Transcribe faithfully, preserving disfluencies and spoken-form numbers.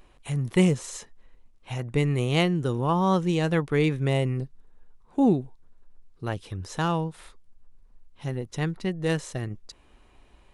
And this had been the end of all the other brave men who, like himself, had attempted the ascent.